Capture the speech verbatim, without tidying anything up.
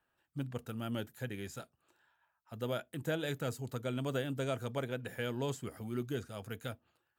mid bartilmaameed ka dhigaysa haddaba inta la eegtaa suurtagalnimada in dagaalka bariga dhexe loo soo xawilo geeska Afrika